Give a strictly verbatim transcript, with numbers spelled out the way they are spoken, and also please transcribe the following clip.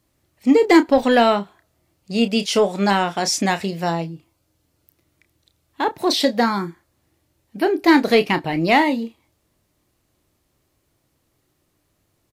Venez d'un por là, ye dit Jornar à snarivai. Approche-d'un, vem tindre qu'un pagnaille.